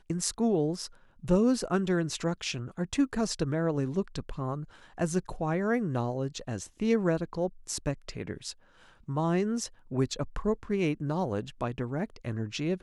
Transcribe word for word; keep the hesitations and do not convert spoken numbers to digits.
In schools, those under instruction are too customarily looked upon as acquiring knowledge as theoretical spectators, minds which appropriate knowledge by direct energy of